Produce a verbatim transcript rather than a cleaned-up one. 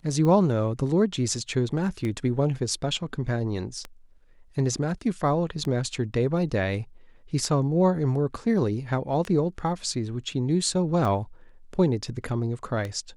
As you all know, the Lord Jesus chose Matthew to be one of his special companions. And as Matthew followed his master day by day, he saw more and more clearly how all the old prophecies which he knew so well pointed to the coming of Christ.